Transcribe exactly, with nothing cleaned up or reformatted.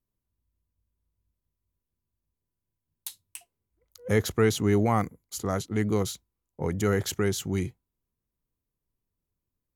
Expressway one slash Lagos or Joy Expressway.